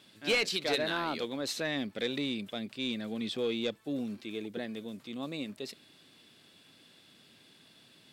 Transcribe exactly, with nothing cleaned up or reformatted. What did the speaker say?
dieci gennaio, come sempre, lì in panchina con i suoi appunti che li prende continuamente.